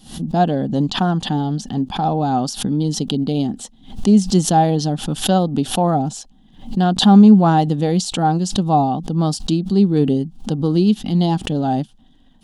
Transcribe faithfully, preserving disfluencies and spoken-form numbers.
better than tom-toms and powwows for music and dance. These desires are fulfilled before us. Now tell me why the very strongest of all, the most deeply rooted, the belief in afterlife,